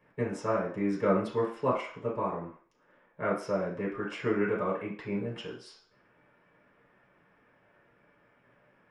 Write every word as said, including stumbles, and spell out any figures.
Inside, these guns were flush with the bottom. Outside, they protruded about eighteen inches.